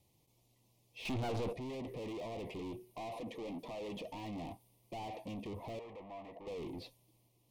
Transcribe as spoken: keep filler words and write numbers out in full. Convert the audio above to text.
She has appeared periodically, often to encourage Anya back into her demonic ways.